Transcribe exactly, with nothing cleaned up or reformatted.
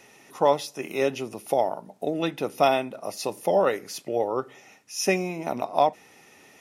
Across the edge of the farm, only to find a safari explorer singing an opera.